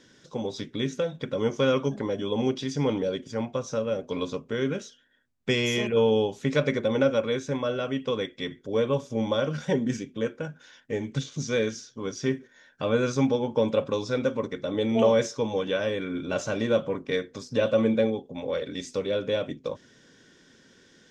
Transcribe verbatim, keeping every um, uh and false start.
como ciclista, que también fue algo que me ayudó muchísimo en mi adicción pasada con los opioides. Sí, Pero fíjate que también agarré ese mal hábito de que puedo fumar en bicicleta. Entonces, pues sí, a veces es un poco contraproducente porque también no sí. es como ya el, la salida, porque pues ya también tengo como el historial de hábito.